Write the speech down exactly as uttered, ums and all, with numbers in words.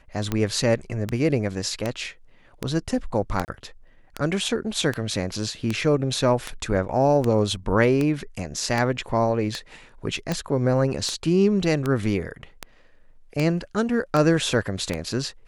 as we have said in the beginning of this sketch, was a typical pirate. Under certain circumstances, he showed himself to have all those brave and savage qualities which Esquemeling esteemed and revered. And under other circumstances,